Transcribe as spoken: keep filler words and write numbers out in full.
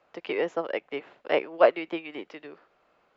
to keep yourself active? Like, what do you think you need to do?